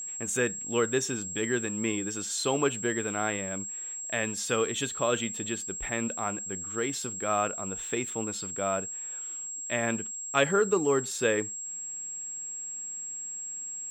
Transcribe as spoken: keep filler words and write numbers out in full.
and said, Lord, this is bigger than me. This is so much bigger than I am. And so it's just caused you to just depend on the grace of God, on the faithfulness of God. And I heard the Lord say,